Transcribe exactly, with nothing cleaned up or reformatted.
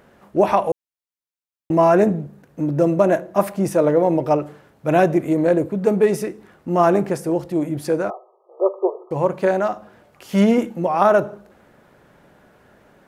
waxa maalin dambana afkiisa lagama maqal banaadir iyo meel ku dambeysay maalin kasta waqti uu iibsada dadku hor keena kii mucaarad